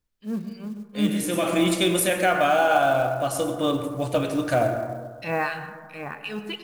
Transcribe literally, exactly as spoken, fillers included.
Uhum, Entre ser uhum. uma crítica e você acabar passando pano pro comportamento do cara. É, é. Eu tenho